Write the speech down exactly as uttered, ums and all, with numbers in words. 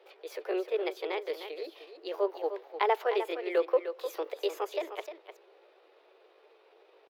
Et ce comité national de suivi, il regroupe à la fois les élus locaux qui sont essentiels parce